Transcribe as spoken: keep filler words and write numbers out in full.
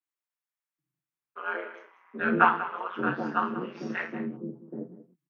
Rue de Barbeau, soixante-dix-sept